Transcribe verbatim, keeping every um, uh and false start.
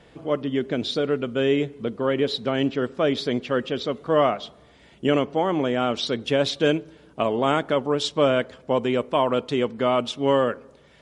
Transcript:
What do you consider to be the greatest danger facing churches of Christ? Uniformly, I've suggested a lack of respect for the authority of God's Word.